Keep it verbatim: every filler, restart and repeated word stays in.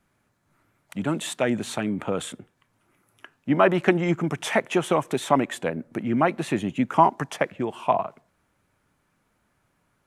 You don't stay the same person. You maybe can, you can protect yourself to some extent, but you make decisions. You can't protect your heart.